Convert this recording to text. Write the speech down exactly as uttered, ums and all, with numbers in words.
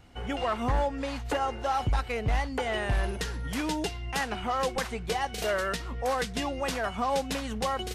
You were homies till the fucking ending. You and her were together, or you and your homies were